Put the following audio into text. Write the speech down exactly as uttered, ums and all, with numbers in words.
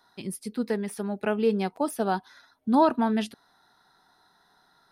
институтами самоуправления Косово норма между